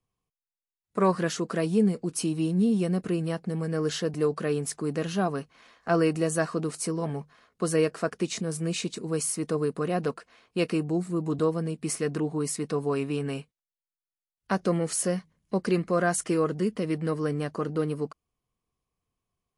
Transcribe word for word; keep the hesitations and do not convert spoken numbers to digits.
Програш України у цій війні є неприйнятними не лише для української держави, але й для Заходу в цілому, позаяк фактично знищить увесь світовий порядок, який був вибудований після Другої світової війни. А тому все, окрім поразки Орди та відновлення кордонів України.